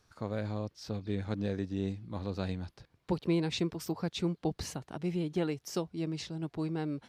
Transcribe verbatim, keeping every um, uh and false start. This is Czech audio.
takového, co by hodně lidí mohlo zajímat. Pojďme ji našim posluchačům popsat, aby věděli, co je myšleno pojmem